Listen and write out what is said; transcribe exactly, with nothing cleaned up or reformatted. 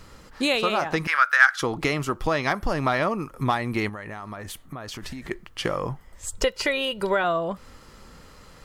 Yeah, so yeah. I'm not yeah. thinking about the actual games we're playing. I'm playing my own mind game right now, my my Stratego. Stratego.